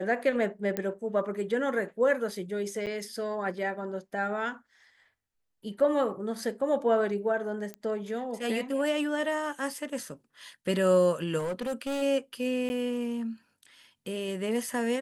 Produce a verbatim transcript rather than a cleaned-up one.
verdad que me, me preocupa, porque yo no recuerdo si yo hice eso allá cuando estaba, y cómo, no sé, cómo puedo averiguar dónde estoy yo O o sea, yo te qué. voy a ayudar a, a hacer eso. Pero lo otro que, que eh, debes saber